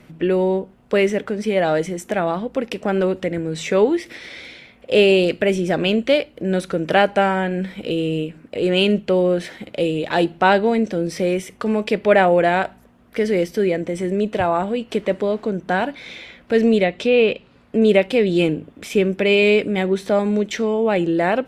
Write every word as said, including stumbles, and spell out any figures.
Lo puede ser considerado a veces trabajo, porque cuando tenemos shows, eh, precisamente nos contratan, eh, eventos, eh, hay pago, entonces como que por ahora que soy estudiante ese es mi trabajo. ¿Y qué te puedo contar? Pues mira que, mira que bien, siempre me ha gustado mucho bailar,